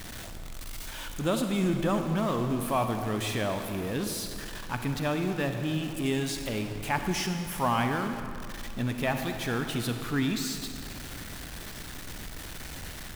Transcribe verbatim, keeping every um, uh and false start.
For those of you who don't know who Father Groeschel is, I can tell you that he is a Capuchin friar in the Catholic Church. He's a priest.